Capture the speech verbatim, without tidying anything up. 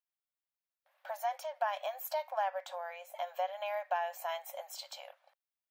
Presented by Instec Laboratories and Veterinary Bioscience Institute.